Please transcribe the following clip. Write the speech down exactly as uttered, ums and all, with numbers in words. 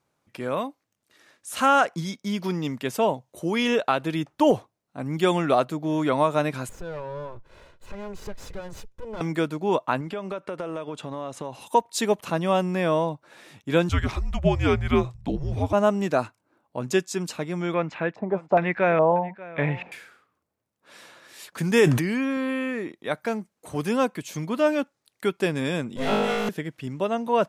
할게요. 사이이구 님께서 고일 아들이 또 안경을 놔두고 영화관에 갔어요. 상영 시작 시간 십 분 남겨두고 안경 갖다 달라고 전화와서 허겁지겁 다녀왔네요. 이런 적이 한두 번이 아니라 너무 화가 납니다. 언제쯤 자기 물건 잘 챙겨서 다닐까요? 에휴. 근데 늘 약간 고등학교, 중고등학교 때는 이게 되게 빈번한 것